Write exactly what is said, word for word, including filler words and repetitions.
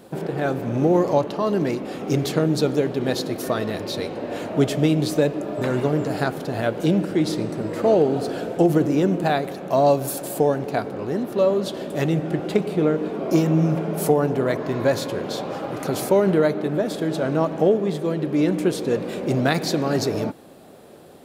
have to have more autonomy in terms of their domestic financing, which means that they're going to have to have increasing controls over the impact of foreign capital inflows, and in particular in foreign direct investors. Because foreign direct investors are not always going to be interested in maximizing